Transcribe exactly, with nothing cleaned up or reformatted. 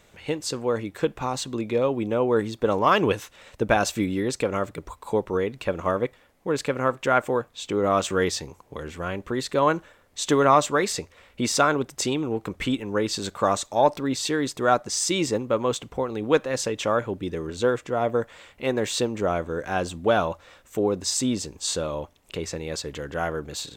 hints of where he could possibly go. We know where he's been aligned with the past few years. Kevin Harvick Incorporated, Kevin Harvick. Where does Kevin Harvick drive for? Stewart-Haas Racing. Where's Ryan Preece going? Stewart-Haas Racing. He signed with the team and will compete in races across all three series throughout the season, but most importantly with S H R, he'll be their reserve driver and their sim driver as well for the season. So in case any S H R driver misses